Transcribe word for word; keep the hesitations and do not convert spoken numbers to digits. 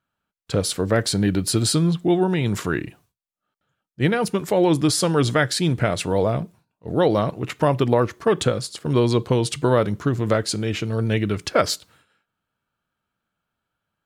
Tests for vaccinated citizens will remain free. The announcement follows this summer's Vaccine Pass rollout, a rollout which prompted large protests from those opposed to providing proof of vaccination or a negative test.